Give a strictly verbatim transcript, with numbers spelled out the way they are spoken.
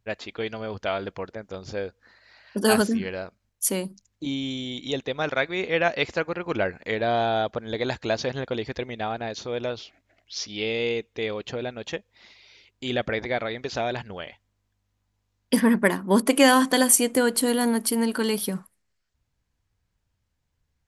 era chico y no me gustaba el deporte, entonces Otra cosa- así, ¿verdad? Sí. Y, y el tema del rugby era extracurricular. Era ponerle que las clases en el colegio terminaban a eso de las siete ocho de la noche y la práctica de rugby empezaba a las nueve. Espera, espera, ¿vos te quedabas hasta las siete ocho de la noche en el colegio?